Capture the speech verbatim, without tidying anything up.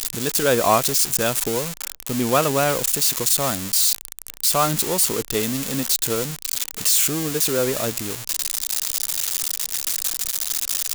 The literary artist, therefore, will be well aware of physical science, science also attaining in its turn its true literary ideal.